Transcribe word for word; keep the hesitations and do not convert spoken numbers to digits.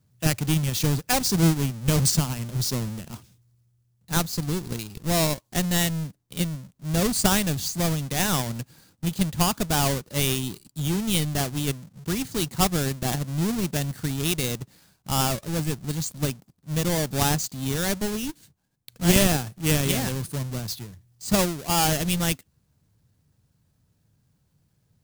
academia shows absolutely no sign of slowing down. Absolutely. Well, and then in no sign of slowing down, we can talk about a union that we had briefly covered that had newly been created. Uh, was it just like middle of last year, I believe? Right? Yeah, yeah, yeah, yeah. They were formed last year. So, uh, I mean, like,